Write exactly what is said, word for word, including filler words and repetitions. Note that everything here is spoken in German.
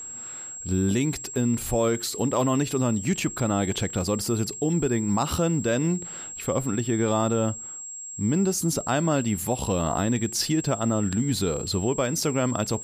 LinkedIn folgst und auch noch nicht unseren YouTube-Kanal gecheckt hast, solltest du das jetzt unbedingt machen, denn ich veröffentliche gerade mindestens einmal die Woche eine gezielte Analyse, sowohl bei Instagram als auch